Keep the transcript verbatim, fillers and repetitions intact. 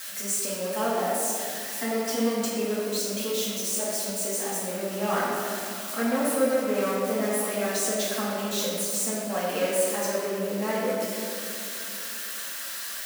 existing without us, and intended to be representations of substances as they really are, are no further real than as they are such combinations of simple ideas as are really united.